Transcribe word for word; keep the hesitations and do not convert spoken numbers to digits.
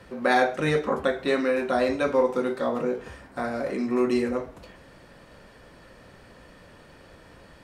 ബാറ്ററിയെ protect ചെയ്യാൻ വേണ്ടിയിട്ട് അതിൻ്റെ പുറത്തൊരു കവർ ഇൻക്ലൂഡ് ചെയ്യണം.